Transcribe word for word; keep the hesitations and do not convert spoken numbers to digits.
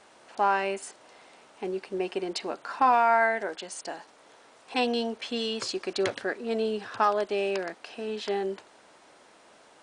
flies, and you can make it into a card or just a hanging piece. You could do it for any holiday or occasion.